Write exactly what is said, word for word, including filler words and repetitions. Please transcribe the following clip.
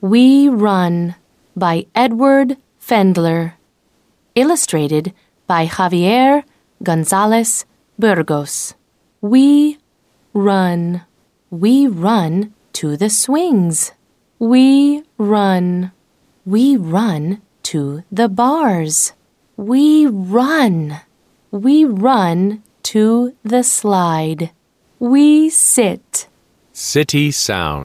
We Run by Edward Fendler. Illustrated by Javier Gonzalez Burgos. We run. We run to the swings. We run. We run to the bars. We run. We run to the slide. We sit. City sound.